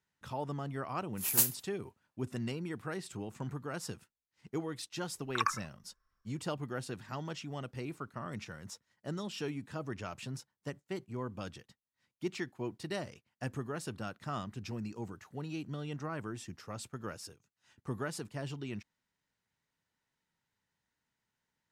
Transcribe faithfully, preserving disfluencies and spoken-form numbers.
Call them on your auto insurance too with the Name Your Price tool from Progressive. It works just the way it sounds. You tell Progressive how much you want to pay for car insurance, and they'll show you coverage options that fit your budget. Get your quote today at Progressive dot com to join the over twenty-eight million drivers who trust Progressive. Progressive Casualty Insurance.